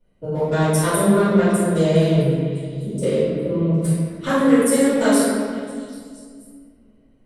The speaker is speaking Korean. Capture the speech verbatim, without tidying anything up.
뭔가 자존감 같은 게 이제 좀 하늘을 찌른다